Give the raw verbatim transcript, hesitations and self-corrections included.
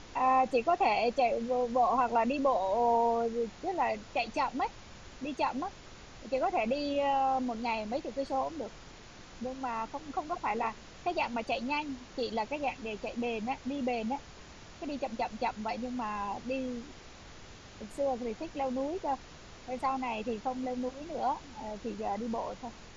À, chỉ có thể chạy bộ hoặc là đi bộ, tức là chạy chậm ấy, đi chậm á, chỉ có thể đi ờ, một ngày mấy chục cây số cũng được, nhưng mà không không có phải là cái dạng mà chạy nhanh, chỉ là cái dạng để chạy bền á, đi bền á, cái đi chậm chậm chậm vậy. Nhưng mà đi hồi xưa thì thích leo núi cơ, rồi sau này thì không leo núi nữa, ờ, thì giờ đi bộ thôi.